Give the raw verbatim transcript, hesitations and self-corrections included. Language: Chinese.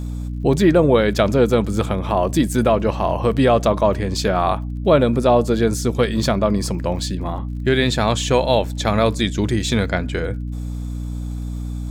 我自己认为讲这个真的不是很好，自己知道就好，何必要昭告天下？外人不知道这件事会影响到你什么东西吗？有点想要 show off 强调自己主体性的感觉。